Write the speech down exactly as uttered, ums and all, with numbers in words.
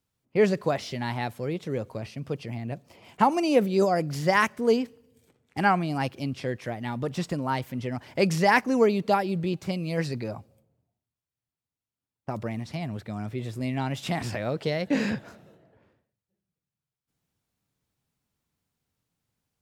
Here's a question I have for you. It's a real question. Put your hand up. How many of you are exactly, and I don't mean like in church right now, but just in life in general, exactly where you thought you'd be ten years ago? I thought Brandon's hand was going up. He's just leaning on his chest. Like, okay.